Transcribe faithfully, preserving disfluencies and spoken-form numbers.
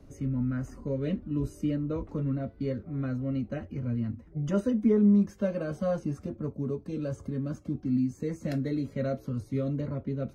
muchísimo más joven, luciendo con una piel más bonita y radiante. Yo soy piel mixta grasa, así es que procuro que las cremas que utilice sean de ligera absorción, de rápida absorción.